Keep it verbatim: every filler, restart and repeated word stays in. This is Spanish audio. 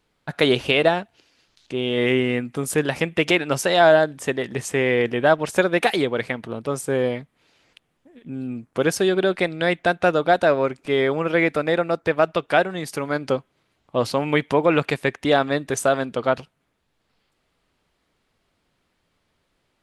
más callejera, que entonces la gente quiere, no sé, ahora se le, le- se le da por ser de calle, por ejemplo. Entonces, mm, por eso yo creo que no hay tanta tocata, porque un reggaetonero no te va a tocar un instrumento. O son muy pocos los que efectivamente saben tocar.